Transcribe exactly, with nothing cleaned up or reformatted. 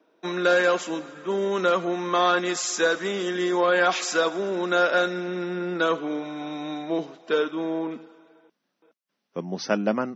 لَيَصُدُّونَهُمْ عَنِ السَّبِيلِ وَيَحْسَبُونَ أَنَّهُمْ مُهْتَدُونَ. و مسلماً